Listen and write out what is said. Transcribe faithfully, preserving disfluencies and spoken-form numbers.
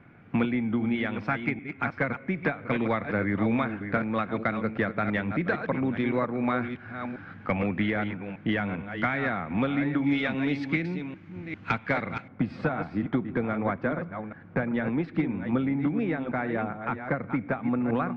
melindungi yang sakit agar tidak keluar dari rumah dan melakukan kegiatan yang tidak perlu di luar rumah. Kemudian yang kaya melindungi yang miskin agar bisa hidup dengan wajar, dan yang miskin melindungi yang kaya agar tidak menular